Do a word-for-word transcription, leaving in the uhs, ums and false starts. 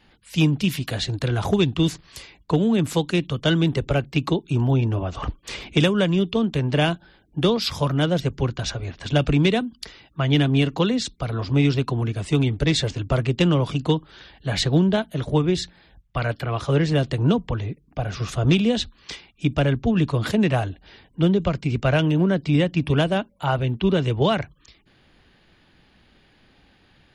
científicas entre la juventud con un enfoque totalmente práctico y muy innovador. El Aula Newton tendrá dos jornadas de puertas abiertas. La primera, mañana miércoles, para los medios de comunicación y empresas del Parque Tecnológico. La segunda, el jueves, para trabajadores de la Tecnópole, para sus familias y para el público en general, donde participarán en una actividad titulada Aventura de Boar,